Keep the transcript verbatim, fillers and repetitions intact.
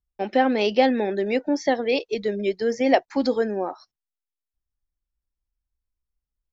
permet également de mieux conserver et de mieux doser la poudre noire.